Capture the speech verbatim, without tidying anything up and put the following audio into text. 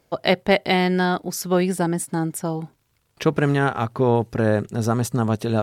é pé en u svojich zamestnancov. Čo pre mňa ako pre zamestnávateľa